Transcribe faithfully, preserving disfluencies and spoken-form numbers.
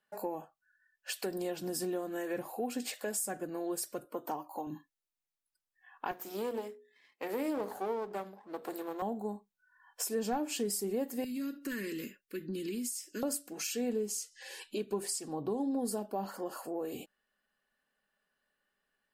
высоко, что нежно-зеленая верхушечка согнулась под потолком. От ели веяло холодом, но понемногу слежавшиеся ветви ее оттаяли, поднялись, распушились, и по всему дому запахло хвоей.